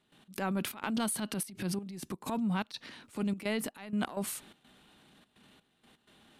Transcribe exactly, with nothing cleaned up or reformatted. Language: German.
damit veranlasst hat, dass die Person, die es bekommen hat, von dem Geld einen auf